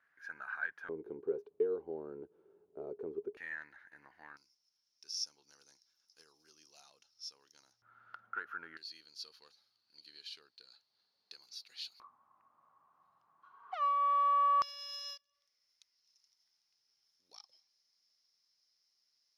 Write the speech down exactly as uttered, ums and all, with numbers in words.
and the high-tone compressed air horn uh, comes with the can and the horn disassembled and everything. They are really loud, so we're gonna, great for New Year's Eve and so forth. I'm gonna give you a short uh, demonstration.